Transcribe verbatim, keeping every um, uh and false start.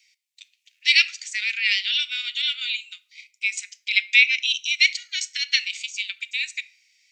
Digamos que se ve real, yo lo veo, yo lo veo lindo, que se, que le pega, y, y de hecho no está tan difícil, lo que tienes que